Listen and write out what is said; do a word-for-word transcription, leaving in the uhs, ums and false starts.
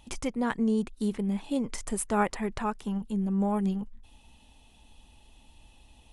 It did not need even a hint to start her talking in the morning.